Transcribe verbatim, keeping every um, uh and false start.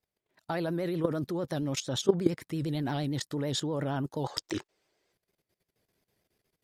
Aila Meriluodon tuotannossa subjektiivinen aines tulee suoraan kohti.